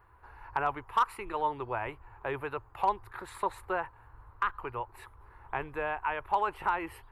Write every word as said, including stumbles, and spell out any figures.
and I'll be passing along the way over the Pont Cysylltu aqueduct, and uh, I apologise